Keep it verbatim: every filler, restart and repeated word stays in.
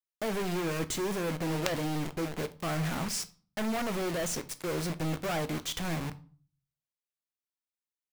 Every year or two there had been a wedding in the big brick farmhouse, and one of old Essex girls had been the bride each time.